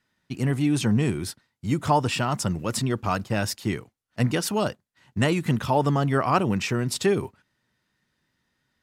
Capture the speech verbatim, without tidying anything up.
The interviews or news, you call the shots on what's in your podcast queue. And guess what? Now you can call them on your auto insurance too.